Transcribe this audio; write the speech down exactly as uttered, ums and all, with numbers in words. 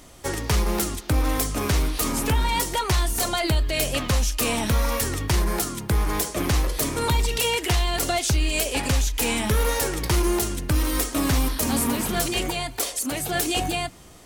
Строят дома, самолеты, игрушки. Мальчики играют в большие игрушки. Но смысла в них нет, смысла в них нет.